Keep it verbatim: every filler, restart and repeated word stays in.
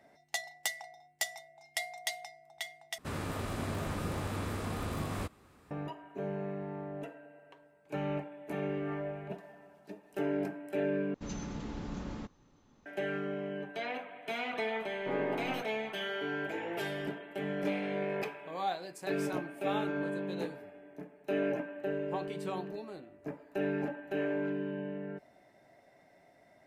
Let's have some fun with a bit of Honky Tonk Woman.